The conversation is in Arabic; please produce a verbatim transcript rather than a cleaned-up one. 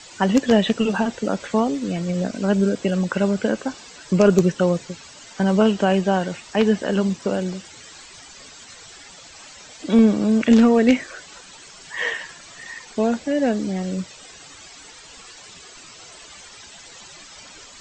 على فكرة شكله حتى الأطفال يعني لغاية دلوقتي لما الكهرباء تقطع برضه بيصوتوا. أنا برضه عايزة أعرف، عايزة أسألهم السؤال ده. م- م، اللي هو ليه. هو فعلا يعني.